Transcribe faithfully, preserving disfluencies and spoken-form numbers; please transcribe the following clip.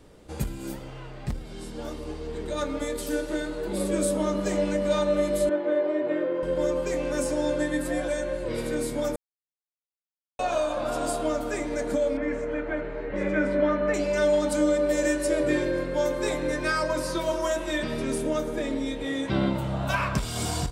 Got me tripping, it's just one thing that got me tripping. One thing my soul made me feeling, it's just one. Oh, it's just one thing that caught me slipping. It's just one thing I want to admit it to this. One thing and I was so with it. Just one thing you did.